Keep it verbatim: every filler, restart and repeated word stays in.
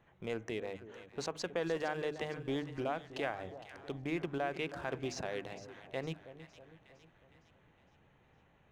मिलती रहे। तो सबसे पहले जान लेते हैं बीट ब्लॉक क्या है। तो बीट ब्लॉक एक हर्बिसाइड है, यानी